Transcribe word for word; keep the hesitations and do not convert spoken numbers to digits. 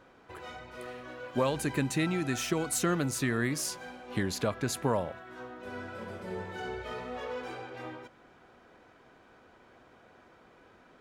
Well, to continue this short sermon series, here's Doctor Sproul.